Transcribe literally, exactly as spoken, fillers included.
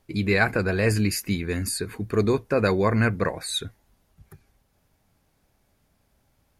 Ideata da Leslie Stevens, fu prodotta da Warner Bros.